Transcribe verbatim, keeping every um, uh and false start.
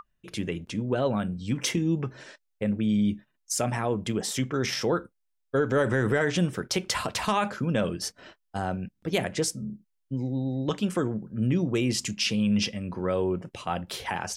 Do they do well on YouTube? Can we somehow do a super short version for TikTok? Who knows? Um, but yeah, just looking for new ways to change and grow the podcast.